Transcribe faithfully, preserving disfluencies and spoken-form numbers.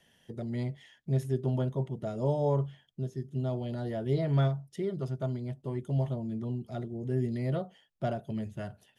que también necesito un buen computador, necesito una buena diadema, ¿sí? Entonces también estoy como reuniendo un- algo de dinero para comenzar.